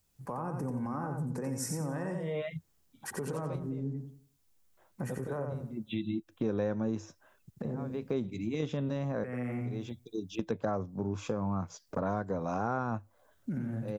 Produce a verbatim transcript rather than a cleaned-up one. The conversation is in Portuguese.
Padre, um mago, um trem assim, não é? É, Acho que eu dá já pra entender. vi. Acho Dá que eu para já vi. entender direito que ele é, mas tem a ver com a igreja, né? A igreja Tem. acredita que as bruxas são umas pragas lá.